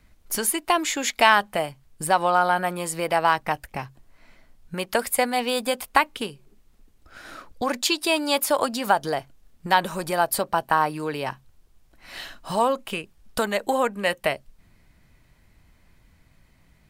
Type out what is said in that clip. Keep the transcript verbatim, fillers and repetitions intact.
Co si tam šuškáte? Zavolala na ně zvědavá Katka. My to chceme vědět taky. Určitě něco o divadle, nadhodila copatá Julia. Holky, to neuhodnete.